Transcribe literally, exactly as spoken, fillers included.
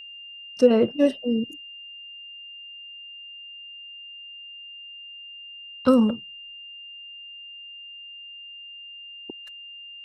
对，就是嗯。